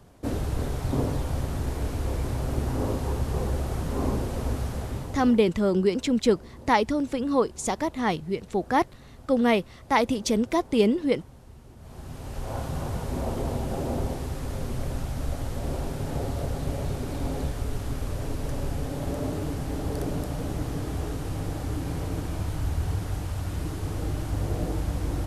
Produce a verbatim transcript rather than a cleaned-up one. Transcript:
Thăm đền thờ Nguyễn Trung Trực tại thôn Vĩnh Hội, xã Cát Hải, huyện Phù Cát. Cùng ngày, tại thị trấn Cát Tiến, huyện